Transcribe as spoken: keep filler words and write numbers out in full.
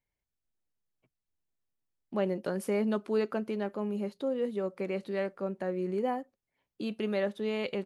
Bueno, entonces no pude continuar con mis estudios, yo quería estudiar contabilidad y primero estudié el